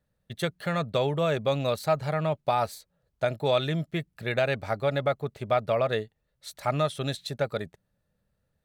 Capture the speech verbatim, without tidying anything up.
ବିଚକ୍ଷଣ ଦୌଡ଼ ଏବଂ ଅସାଧାରଣ ପାସ୍ ତାଙ୍କୁ ଅଲିମ୍ପିକ୍ କ୍ରୀଡ଼ାରେ ଭାଗ ନେବାକୁ ଥିବା ଦଳରେ ସ୍ଥାନ ସୁନିଶ୍ଚିତ କରିଥିଲା ।